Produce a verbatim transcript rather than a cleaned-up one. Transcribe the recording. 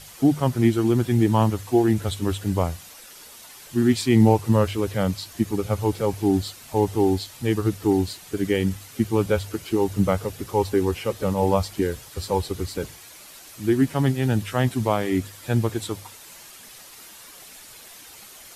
Food companies are limiting the amount of chlorine customers can buy. We're seeing more commercial accounts, people that have hotel pools, power pools, neighborhood pools, that again, people are desperate to open back up because they were shut down all last year, as also has said. They were coming in and trying to buy eight, ten buckets of